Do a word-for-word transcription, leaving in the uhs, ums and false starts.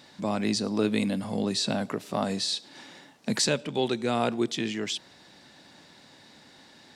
bodies a living and holy sacrifice, acceptable to God, which is your